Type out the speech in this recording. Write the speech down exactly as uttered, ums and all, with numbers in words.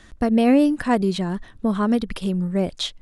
By marrying Khadija, Muhammad became rich.